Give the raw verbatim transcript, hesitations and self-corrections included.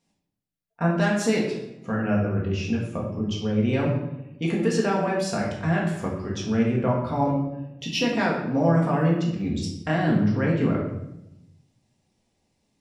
And that's it for another edition of Footroots Radio. You can visit our website at footroots radio dot com to check out more of our interviews and radio.